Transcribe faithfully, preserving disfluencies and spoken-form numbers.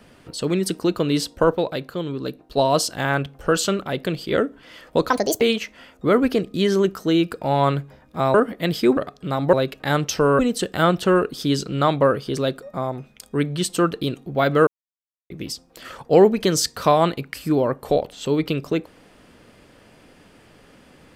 So we need to click on this purple icon with like plus and person icon here. We'll come to this page where we can easily click on our and here number, like enter. We need to enter his number. He's like um, registered in Viber like this. Or we can scan a Q R code. So we can click